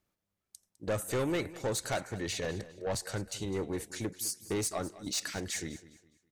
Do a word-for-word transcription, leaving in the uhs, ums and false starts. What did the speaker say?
The filmic postcard tradition was continued with clips based on each country.